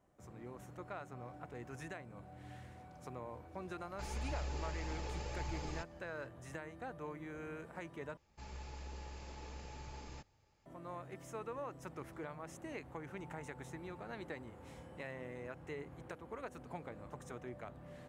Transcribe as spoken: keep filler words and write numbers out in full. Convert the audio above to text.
その様子とか、そのあと江戸時代のその本所七不思議が生まれるきっかけになった時代がどういう背景だ、このエピソードをちょっと膨らましてこういうふうに解釈してみようかなみたいに、えー、やっていったところがちょっと今回の特徴というか、